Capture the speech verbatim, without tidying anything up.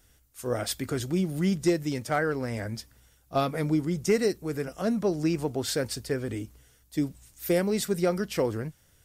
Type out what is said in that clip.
for us because we redid the entire land, um, and we redid it with an unbelievable sensitivity to families with younger children,